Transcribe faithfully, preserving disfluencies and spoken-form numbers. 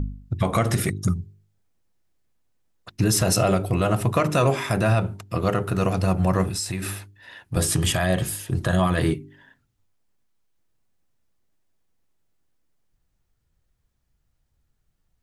فكرت في ايه طب؟ كنت لسه هسألك والله، انا فكرت اروح دهب، اجرب كده اروح دهب مرة في الصيف. بس مش عارف انت ناوي على ايه.